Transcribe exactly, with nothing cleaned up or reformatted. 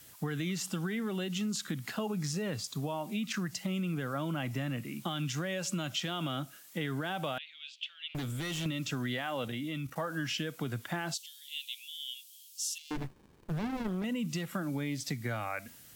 where these three religions could coexist while each retaining their own identity. Andreas Nachama, a rabbi who is turning the vision into reality in partnership with a pastor and imam, said, "There are many different ways to God.